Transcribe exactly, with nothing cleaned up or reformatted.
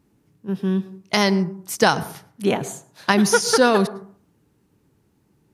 Mm-hmm. And stuff. Yes. I'm so